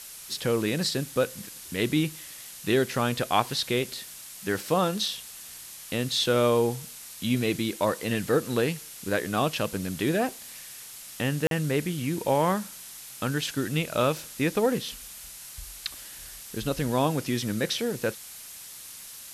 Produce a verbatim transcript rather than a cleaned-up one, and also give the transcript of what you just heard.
is totally innocent, but maybe they're trying to obfuscate their funds, and so you maybe are inadvertently, without your knowledge, helping them do that, and then maybe you are under scrutiny of the authorities. There's nothing wrong with using a mixer if that's